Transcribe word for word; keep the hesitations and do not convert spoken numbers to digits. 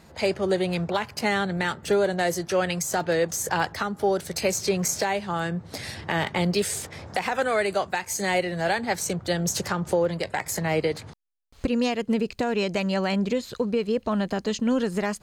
People living in Blacktown and Mount Druitt and those adjoining suburbs, uh, come forward for testing, stay home, uh, and if they haven't already got vaccinated and they don't have symptoms, to come forward and get vaccinated. Премиерът на Виктория Даниел Ендрюс обяви по-нататъчно разрастване